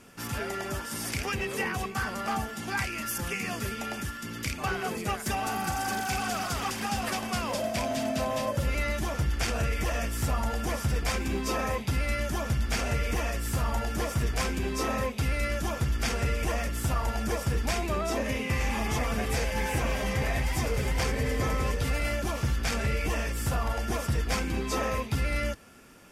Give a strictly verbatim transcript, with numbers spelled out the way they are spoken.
Put it down with my phone playing skills. Motherfucker. Come on. One more again. Play that song, Mister D J. Play that song, Mister D J. Play that song, Mister D J. I'm trying to take this song back to the crib. Play that song, Mister D J.